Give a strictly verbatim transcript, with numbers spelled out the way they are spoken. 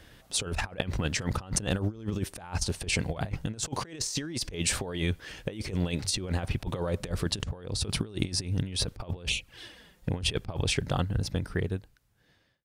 sort of how to implement germ content in a really, really fast, efficient way. And this will create a series page for you that you can link to and have people go right there for tutorials. So it's really easy, and you just hit publish. And once you hit publish, you're done, and it's been created.